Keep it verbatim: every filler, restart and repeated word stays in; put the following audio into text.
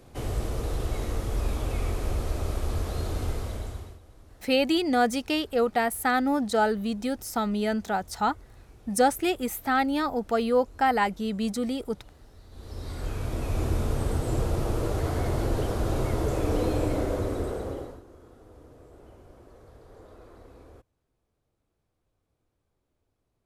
फेदी नजिकै एउटा सानो जलविद्युत संयन्त्र छ जसले स्थानीय उपयोगका लागि बिजुली उत्पादन